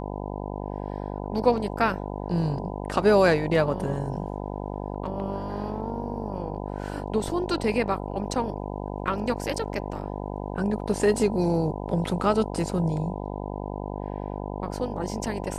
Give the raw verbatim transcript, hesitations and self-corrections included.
무거우니까? 음, 가벼워야 유리하거든. 어, 어, 너 손도 되게 막 엄청 악력 세졌겠다. 악력도 세지고 엄청 까졌지, 손이. 막 손 만신창이 됐어?